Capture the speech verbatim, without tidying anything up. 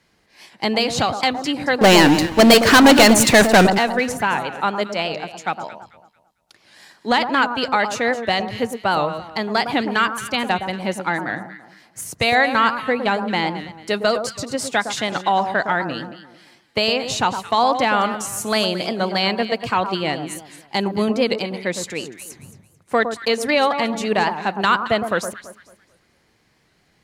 And they shall empty her land when they come against her from every side on the day of trouble. Let not the archer bend his bow, and let him not stand up in his armor. Spare not her young men, devote to destruction all her army. They shall fall down slain in the land of the Chaldeans, and wounded in her streets. For Israel and Judah have not been forsaken.